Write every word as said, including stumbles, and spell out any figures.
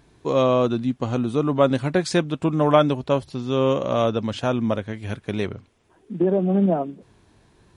د دې په هلو ځلو باندې خټک صاحب د ټول وړاندې خو تاسو ته د مشال مرکه کې هر کلی وم. ډیره مننه.